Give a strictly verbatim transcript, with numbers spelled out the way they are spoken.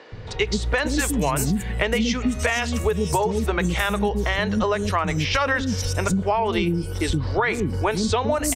expensive ones, and they shoot fast with both the mechanical and electronic shutters, and the quality is great. When someone